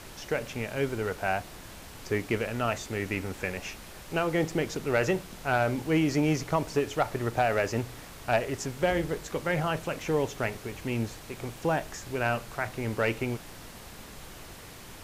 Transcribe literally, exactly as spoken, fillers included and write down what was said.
stretching it over the repair to give it a nice, smooth, even finish. Now we're going to mix up the resin. Um, we're using Easy Composites Rapid Repair Resin. Uh, it's, a very, it's got very high flexural strength, which means it can flex without cracking and breaking.